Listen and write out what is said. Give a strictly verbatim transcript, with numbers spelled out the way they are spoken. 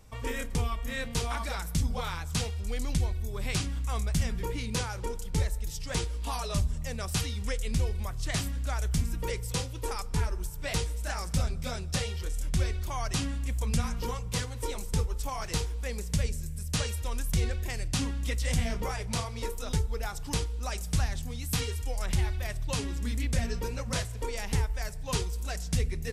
Hip hop, hip hop. I got two eyes, one for women, one for hate. I'm an M V P, not a rookie, best get it straight. Holla, N L C written over my chest. Got a crucifix over top, out of respect. Styles gun, gun, dangerous, red carded. If I'm not drunk, guarantee I'm still retarded. Famous faces displaced on this independent group. Get your head right, mommy, it's the liquid ass crew. Lights flash when you see us sporting half-ass clothes. We be better than the rest if we had half-ass flows. Fletch digger.